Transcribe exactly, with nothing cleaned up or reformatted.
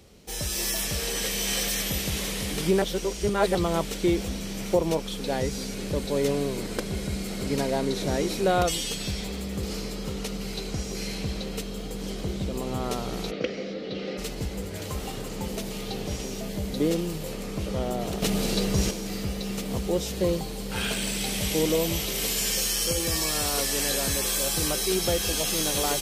Ginaga mga formworks guys. Ito po yung ginagamit sa slab, sa mga beam, sa mga poste, kulong. Ito yung mga ginagamit ko kasi matibay ito kasi na klase